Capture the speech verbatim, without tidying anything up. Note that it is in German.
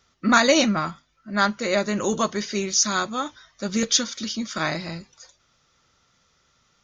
Malema nannte er den Oberbefehlshaber der wirtschaftlichen Freiheit.